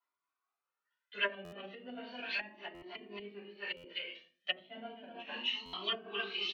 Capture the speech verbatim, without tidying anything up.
Durant el procés de preservar s'han més de diferents drets, deixant el treballatge amb una col·lecció